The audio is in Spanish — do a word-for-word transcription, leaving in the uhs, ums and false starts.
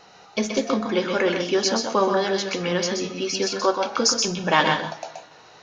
Este complejo religioso fue uno de los primeros edificios góticos en Praga.